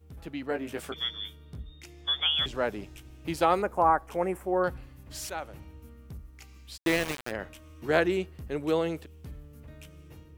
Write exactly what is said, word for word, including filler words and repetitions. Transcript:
to be ready to forgive. He's ready. He's on the clock twenty-four seven. Standing there, ready and willing to